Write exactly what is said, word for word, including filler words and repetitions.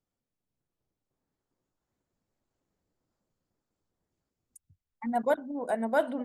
انا برضو انا برضو